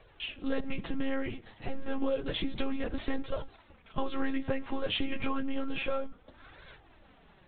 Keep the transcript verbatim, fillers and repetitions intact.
She led me to Mary and the work that she's doing at the centre. I was really thankful that she could join me on the show.